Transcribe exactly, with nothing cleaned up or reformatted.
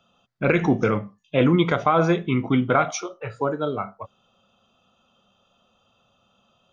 Recupero: è l'unica fase in cui il braccio è fuori dall'acqua.